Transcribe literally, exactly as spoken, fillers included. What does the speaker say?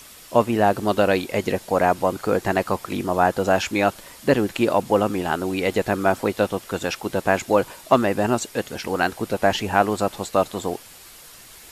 A világ madarai egyre korábban költenek a klímaváltozás miatt, derült ki abból a Milánói Egyetemmel folytatott közös kutatásból, amelyben az Eötvös Loránd kutatási hálózathoz tartozó